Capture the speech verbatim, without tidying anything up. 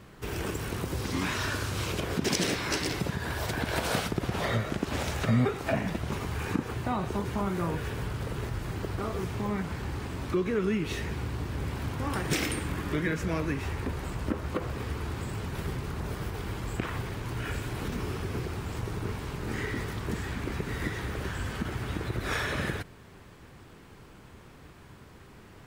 That was so fun though. That was fun. Go get a leash. Why? Go get a small leash.